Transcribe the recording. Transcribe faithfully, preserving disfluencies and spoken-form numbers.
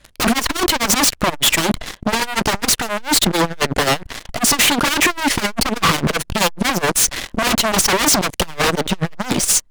It was hard to resist Prom Street, knowing that the whispering used to be heard there, and so she gradually fell into the habit of paying visits, more to Miss Elizabeth Carey than to her niece.